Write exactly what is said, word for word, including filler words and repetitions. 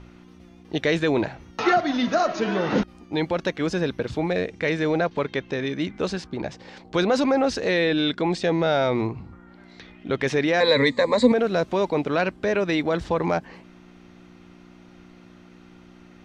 Y caes de una. ¡Qué habilidad, señor! No importa que uses el perfume, caes de una porque te di dos espinas. Pues más o menos el... ¿Cómo se llama? Lo que sería la ruedita, más o menos la puedo controlar, pero de igual forma...